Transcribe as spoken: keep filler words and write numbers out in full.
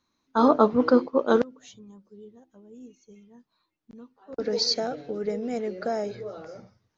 aho avuga ko ari ugushinyagurira abayizera no koroshya uburemere bwayo